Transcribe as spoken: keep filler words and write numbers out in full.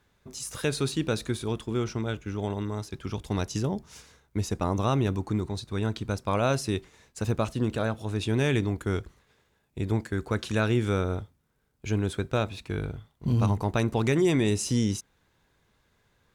Petit stress aussi parce que se retrouver au chômage du jour au lendemain, c'est toujours traumatisant. Mais c'est pas un drame, il y a beaucoup de nos concitoyens qui passent par là. C'est, ça fait partie d'une carrière professionnelle et donc, euh, et donc euh, quoi qu'il arrive, euh, je ne le souhaite pas puisque on mmh. part en campagne pour gagner. Mais si,